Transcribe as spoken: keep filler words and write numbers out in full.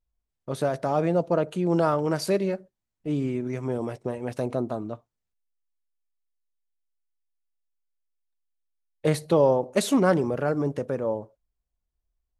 O sea, estaba viendo por aquí una, una serie y, Dios mío, me, me- me está encantando. Esto es un anime realmente, pero